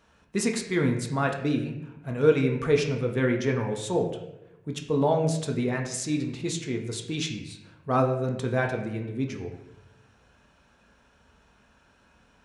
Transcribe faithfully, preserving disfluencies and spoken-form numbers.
This experience might be an early impression of a very general sort, which belongs to the antecedent history of the species rather than to that of the individual.